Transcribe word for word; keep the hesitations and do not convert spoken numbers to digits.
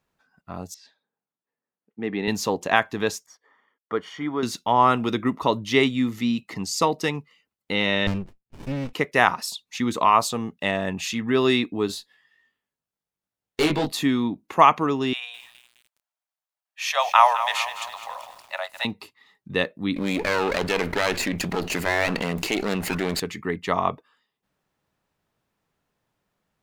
Uh, it's maybe an insult to activists, but she was on with a group called J U V Consulting and kicked ass. She was awesome, and she really was able to properly show our mission to the world. And I think that we, we owe a debt of gratitude to both Javon and Caitlin for doing such a great job.